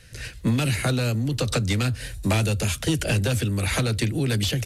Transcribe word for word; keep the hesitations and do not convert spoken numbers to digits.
مرحلة متقدمة بعد تحقيق أهداف المرحلة الأولى بشكل